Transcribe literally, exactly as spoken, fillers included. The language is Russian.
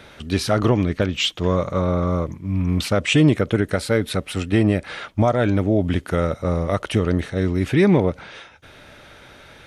Здесь огромное количество э, сообщений, которые касаются обсуждения морального облика э, актера Михаила Ефремова.